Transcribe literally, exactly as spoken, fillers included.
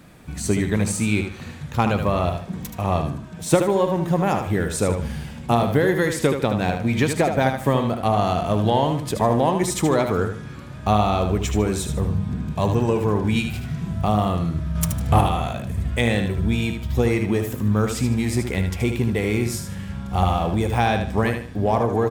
So you're going to see kind of uh, um, several of them come out here. So uh, very, very stoked on that. We just got back from uh, a long, t- our longest tour ever, uh, which was a, a little over a week. Um, uh, and we played with Mercy Music and Taken Days. Uh, we have had Brent Waterworth